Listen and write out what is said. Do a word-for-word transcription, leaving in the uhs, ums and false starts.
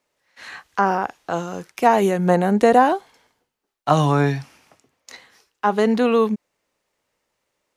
A uh, K je Menandera. Ahoj. A Vendulu